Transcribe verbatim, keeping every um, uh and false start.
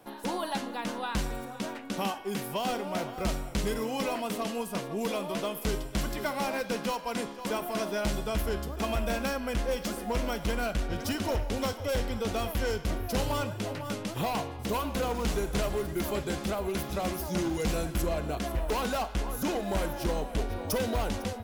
Hula mngani wami. Ha, it's very my brother. Nirihula masamusa, hula ndoda mfethu. Futhi kangane the job ani, siyafakazela ndoda mfethu. Kamanda name and age, small my general. Jiko, ungaqeki ndoda mfethu. Choman. Ha, don't travel the travel before the travel travels you and Antwana. Wala, so my job. Choman.